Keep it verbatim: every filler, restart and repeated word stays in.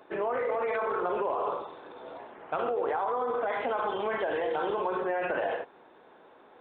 ನೋಡಿ ನೋಡಿ ಏನಾಗ್ಬಿಟ್ಟು ನಮಗೂ ನಮಗೂ ಯಾವುದೋ ಒಂದು ಫ್ರಾಕ್ಷನ್ ಆಫ್ ಮೂಮೆಂಟಲ್ಲಿ ನಮಗೂ ಮನಸ್ಸು ಹೇಳ್ತಾರೆ